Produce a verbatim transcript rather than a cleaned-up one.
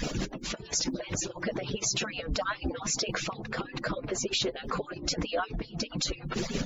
First, let's look at the history of diagnostic fault code composition according to the O P D two.